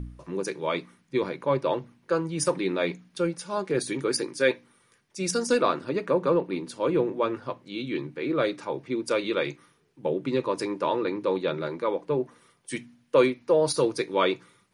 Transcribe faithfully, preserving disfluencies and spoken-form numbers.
五個席位，呢個係該黨近二十年嚟最差嘅選舉成績。自新西蘭喺一九九六年採用混合議員比例投票制以嚟，冇邊一個政黨領導人能夠獲到絕對多數席位。